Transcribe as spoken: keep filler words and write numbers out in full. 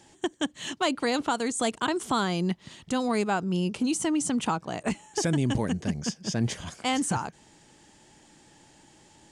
My grandfather's like, I'm fine. Don't worry about me. Can you send me some chocolate? Send the important things. Send chocolate. And socks.